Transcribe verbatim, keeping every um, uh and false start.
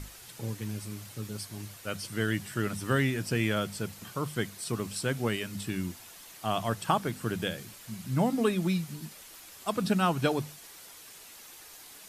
organism for this one. That's very true, and it's very it's a uh, it's a perfect sort of segue into uh, our topic for today. Normally, we up until now have dealt with